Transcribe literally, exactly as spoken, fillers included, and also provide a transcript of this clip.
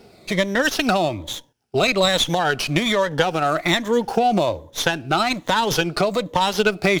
Nursing homes. Late last March, New York Governor Andrew Cuomo sent nine thousand COVID-positive patients